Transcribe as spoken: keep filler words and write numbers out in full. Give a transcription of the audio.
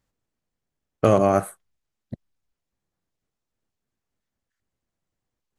اه، عارف.